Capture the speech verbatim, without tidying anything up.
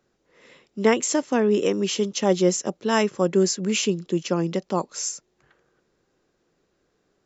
Night Safari admission charges apply for those wishing to join the talks